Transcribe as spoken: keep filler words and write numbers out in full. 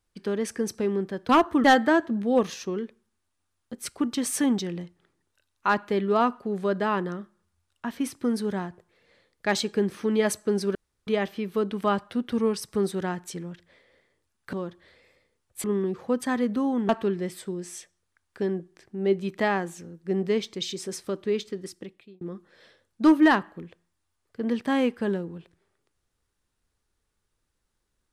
pitoresc înspăimântător. Capul te-a dat borșul, îți curge sângele. A te lua cu vădana, a fi spânzurat, ca și când funia spânzurării ar fi văduva tuturor spânzuraților. Că unui hoț are două natul de sus, când meditează, gândește și se sfătuiește despre crimă, dovleacul, când îl taie călăul.